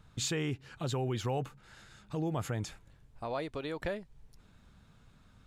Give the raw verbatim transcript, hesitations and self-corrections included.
Say, as always, Rob, hello, my friend. How are you, buddy? Okay?